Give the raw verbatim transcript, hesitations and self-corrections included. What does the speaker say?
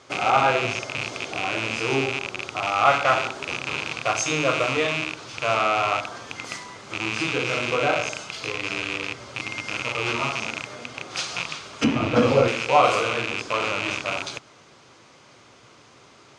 Ahí, ahí, seguro. Acá, Casinga también, está el municipio de San Nicolás. Eh, ¿No puedo más? Ah, claro, obviamente, Pablo también está.